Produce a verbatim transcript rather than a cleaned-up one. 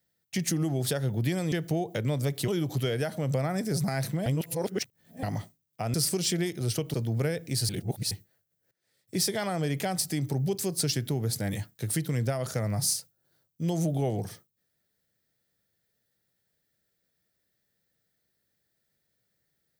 Чичо Любо всяка година ни е по едно-две кило и докато ядяхме бананите, знаехме, а второто беше няма. А не са свършили, защото са добре и са слибухме си. И сега на американците им пробутват същите обяснения, каквито ни даваха на нас. Новоговор.